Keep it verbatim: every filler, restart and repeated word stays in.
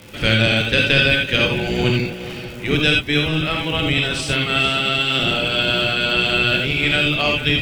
فلا تتذكرون يدبر الأمر من السماء إلى الأرض